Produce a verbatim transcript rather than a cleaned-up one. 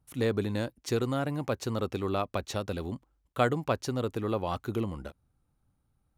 ലേബലിന് ചെറുനാരങ്ങ പച്ച നിറത്തിലുള്ള പശ്ചാത്തലവും കടും പച്ച നിറത്തിലുള്ള വാക്കുകളും ഉണ്ട്.